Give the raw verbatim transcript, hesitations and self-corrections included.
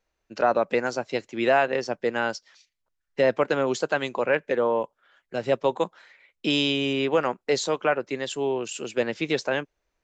entrado, apenas hacía actividades, apenas hacía deporte. Me gusta también correr, pero lo hacía poco. Y bueno, eso claro, tiene sus, sus beneficios también.